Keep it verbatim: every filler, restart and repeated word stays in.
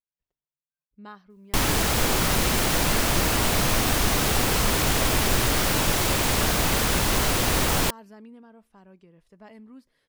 محرومیت سرزمین مرا فرا گرفته و امروز